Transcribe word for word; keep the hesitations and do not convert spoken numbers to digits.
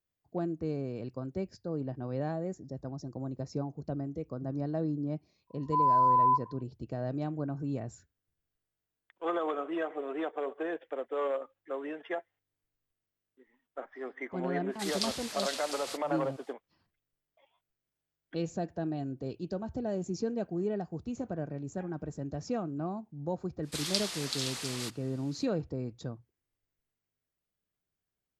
cuente el contexto y las novedades. Ya estamos en comunicación justamente con Damián Lavigne, el delegado de la Villa Turística. Damián, buenos días. Hola, buenos días, buenos días para ustedes, para toda la audiencia. Así, sí, como bueno, bien Damián, decíamos, arrancando la semana bien. Con este tema. Exactamente. Y tomaste la decisión de acudir a la justicia para realizar una presentación, ¿no? Vos fuiste el primero que, que, que, que denunció este hecho.